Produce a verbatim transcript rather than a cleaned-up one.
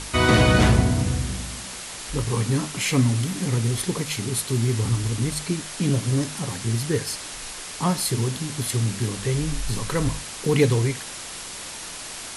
Доброго дня, шановні радіослухачі, у студії Богдан Брудницький і новини Радіо ес бе ес. А сьогодні у цьому бюлетені, зокрема, урядові